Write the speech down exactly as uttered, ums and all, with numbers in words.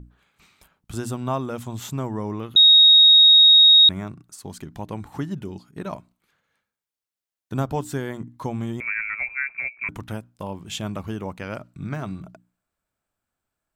Precis som Nalle från Snowroller, så ska vi prata om skidor idag. Den här poddserien kommer ju in porträtt av kända skidåkare, men